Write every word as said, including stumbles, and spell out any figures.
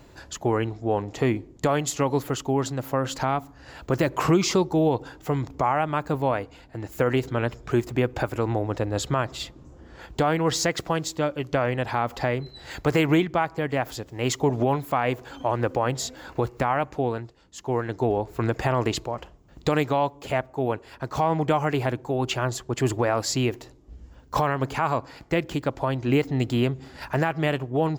scoring one two. Down struggled for scores in the first half, but a crucial goal from Barra McAvoy in the thirtieth minute proved to be a pivotal moment in this match. Down were six points do- down at half-time, but they reeled back their deficit and they scored one five on the bounce, with Dara Poland scoring a goal from the penalty spot. Donegal kept going, and Colin O'Doherty had a goal chance which was well saved. Conor McCahill did kick a point late in the game, and that made it one